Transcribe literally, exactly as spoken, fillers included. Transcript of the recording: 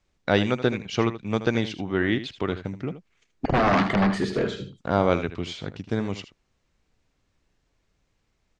Ahí no, ten- solo, no tenéis Uber Eats, por ejemplo. No, que no existe eso. Ah, vale, pues aquí tenemos